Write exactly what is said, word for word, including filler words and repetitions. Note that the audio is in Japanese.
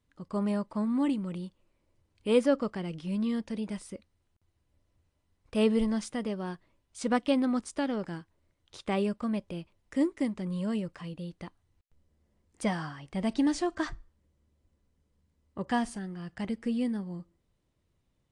お米をこんもり盛り、冷蔵庫から牛乳を取り出す。テーブルの下では柴犬のもち太郎が期待を込めてくんくんと匂いを嗅いでいた。じゃあいただきましょうか。お母さんが明るく言うのを、